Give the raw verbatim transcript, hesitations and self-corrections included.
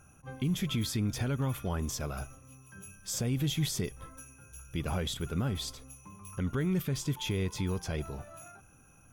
Introducing Telegraph Wine Cellar. Save as you sip, be the host with the most, and bring the festive cheer to your table.